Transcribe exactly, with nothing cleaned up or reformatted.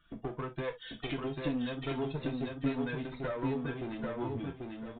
Попри те, що досі не вдалося досягти навіть сталого припинення вогню.